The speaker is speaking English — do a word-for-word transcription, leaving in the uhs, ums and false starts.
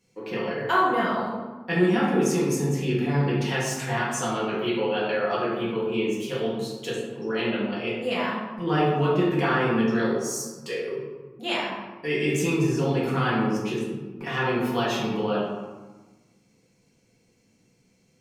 killer. And we have to assume since he apparently tests traps on other people that there are other people he has killed just randomly. Like, what did the guy in the drills do? It, it seems his only crime was just having flesh and blood.